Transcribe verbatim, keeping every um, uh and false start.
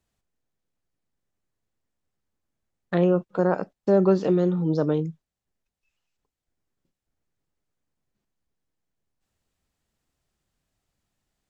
أيوة، قرأت جزء منهم زمان.